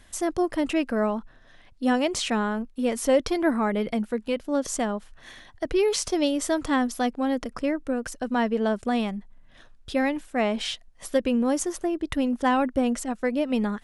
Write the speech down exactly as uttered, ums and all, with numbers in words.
Simple country girl, young and strong, yet so tender-hearted and forgetful of self, appears to me sometimes like one of the clear brooks of my beloved land, pure and fresh, slipping noiselessly between flowered banks of forget-me-not.